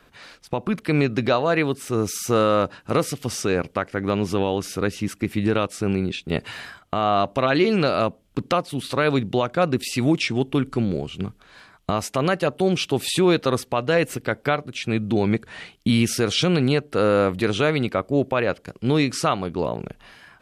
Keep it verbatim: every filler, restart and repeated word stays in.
с попытками договариваться с РСФСР, так тогда называлась Российская Федерация нынешняя, а параллельно пытаться устраивать блокады всего, чего только можно. Стонать о том, что все это распадается как карточный домик, и совершенно нет в державе никакого порядка. Но и самое главное,